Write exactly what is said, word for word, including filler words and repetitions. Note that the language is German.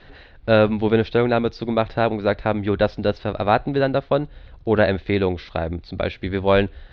ähm, wo wir eine Stellungnahme zugemacht haben und gesagt haben, jo, das und das erwarten wir dann davon, oder Empfehlungen schreiben. Zum Beispiel, wir wollen